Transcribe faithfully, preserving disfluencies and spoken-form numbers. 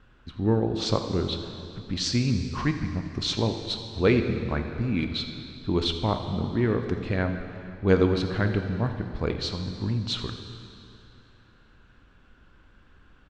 These rural settlers could be seen creeping up the slopes, laden like bees, to a spot in the rear of the camp where there was a kind of marketplace on the greensward.